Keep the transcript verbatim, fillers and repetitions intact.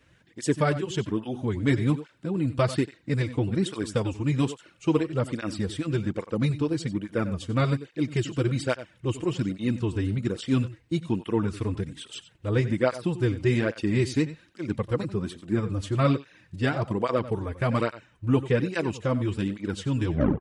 Ese fallo se produjo en medio de un impasse en el Congreso de Estados Unidos sobre la financiación del Departamento de Seguridad Nacional, el que supervisa los procedimientos de inmigración y controles fronterizos. La ley de gastos del D H S, del Departamento de Seguridad Nacional, ya aprobada por la Cámara, bloquearía los cambios de inmigración de Obama.